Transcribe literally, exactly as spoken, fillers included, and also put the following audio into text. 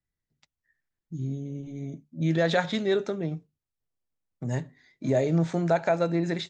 E, e ele é jardineiro também, né? E aí no fundo da casa deles eles